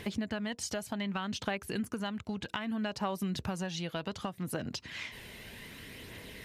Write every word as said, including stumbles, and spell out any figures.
rechnet damit, dass von den Warnstreiks insgesamt gut hunderttausend Passagiere betroffen sind.